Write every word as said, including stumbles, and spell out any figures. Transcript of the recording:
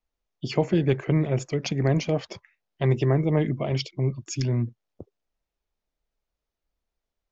Ich hoffe, wir können als deutsche Gemeinschaft eine gemeinsame Übereinstimmung erzielen.